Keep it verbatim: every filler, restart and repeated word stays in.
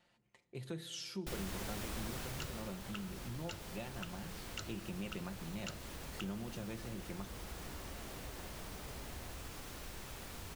Esto es súper importante y mucha gente no lo entiende. No gana más el que mete más dinero, sino muchas veces el que más